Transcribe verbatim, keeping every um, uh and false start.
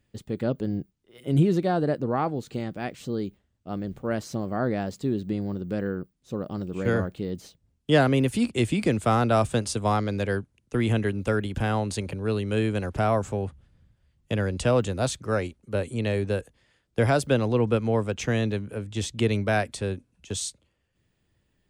his pickup. And, and he was a guy that at the Rivals camp actually um, impressed some of our guys, too, as being one of the better sort of under-the-radar sure. kids. Yeah, I mean, if you if you can find offensive linemen that are three hundred thirty pounds and can really move and are powerful and are intelligent, that's great. But, you know, that there has been a little bit more of a trend of, of just getting back to just